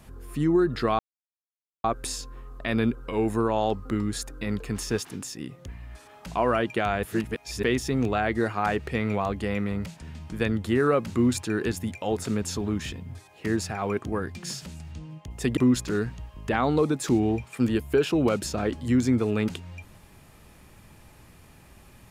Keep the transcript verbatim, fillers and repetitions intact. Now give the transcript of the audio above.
fewer drops, and an overall boost in consistency. Alright guys, if you're facing lag or high ping while gaming, then GearUp Booster is the ultimate solution. Here's how it works. To get Booster, download the tool from the official website using the link